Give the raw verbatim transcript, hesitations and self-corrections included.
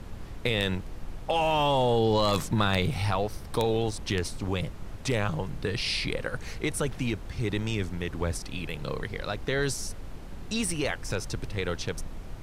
and all of my health goals just went down the shitter. It's like the epitome of Midwest eating over here. Like, there's easy access to potato chips.